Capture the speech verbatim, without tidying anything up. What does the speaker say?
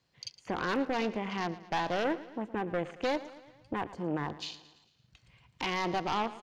So I'm going to have butter with my biscuit, not too much. And I've also